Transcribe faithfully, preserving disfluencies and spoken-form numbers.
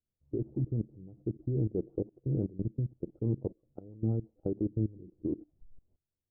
Circulating a mass appear in the absorption and emission spectrum of ionized hydrogen molecules.